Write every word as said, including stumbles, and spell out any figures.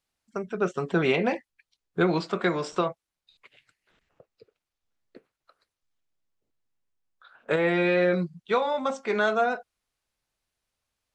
Bastante, bastante bien, ¿eh? Qué gusto, qué gusto. Eh, yo más que nada